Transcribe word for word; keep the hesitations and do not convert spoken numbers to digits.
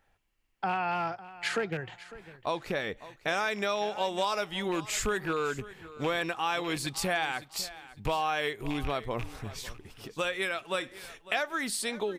Uh, triggered. Okay, and I know a lot of you were triggered when I was attacked by who's my opponent last week. Like, you know, like every single